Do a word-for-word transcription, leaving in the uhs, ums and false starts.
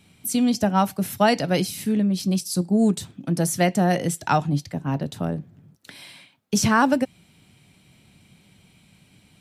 ziemlich darauf gefreut, aber ich fühle mich nicht so gut und das Wetter ist auch nicht gerade toll. Ich habe